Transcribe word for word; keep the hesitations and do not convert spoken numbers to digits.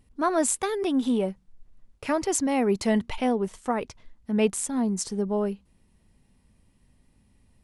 Mama's standing here." Countess Mary turned pale with fright and made signs to the boy.